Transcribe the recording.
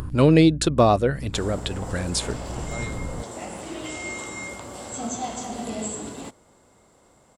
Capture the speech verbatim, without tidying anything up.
No need to bother, interrupted Bransford.